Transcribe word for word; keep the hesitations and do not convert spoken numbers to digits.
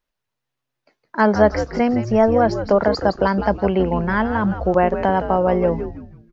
Als extrems hi ha dues torres de planta poligonal amb coberta de pavelló.